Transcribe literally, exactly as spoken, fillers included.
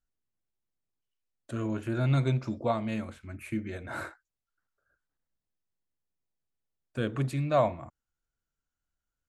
对，我觉得那跟煮挂面有什么区别呢？对，不筋道嘛。